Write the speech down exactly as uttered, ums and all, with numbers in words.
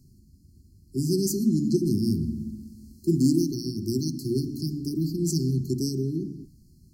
이 점에서의 문제는 그 미래가 내가 계획한 대로 형상을 그대로